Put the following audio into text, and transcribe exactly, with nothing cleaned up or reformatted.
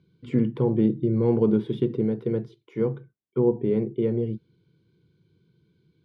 Betül Tanbay est membre de sociétés mathématiques turques, européennes et américaines.